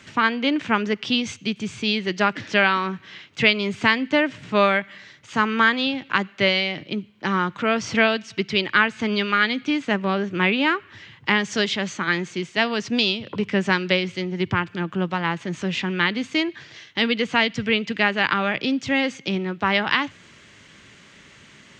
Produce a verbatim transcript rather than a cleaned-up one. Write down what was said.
funding from the KISS D T C, the Doctoral Training Center, for some money at the in, uh, crossroads between arts and humanities. That was Maria, and social sciences. That was me, because I'm based in the Department of Global Health and Social Medicine. And we decided to bring together our interest in bioethics,